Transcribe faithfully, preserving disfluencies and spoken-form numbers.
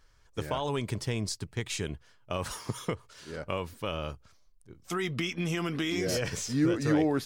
The yeah. following contains depiction of yeah. of uh, three beaten human beings. Yes, you you right. will